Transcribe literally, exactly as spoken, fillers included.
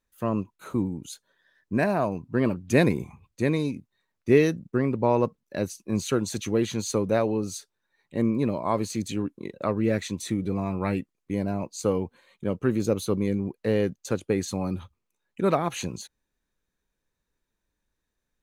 from Kuz. Now, bringing up Denny. Denny did bring the ball up as in certain situations, so that was, and, you know, obviously to a reaction to DeLon Wright being out. So, you know, previous episode, me and Ed touched base on, you know, the options.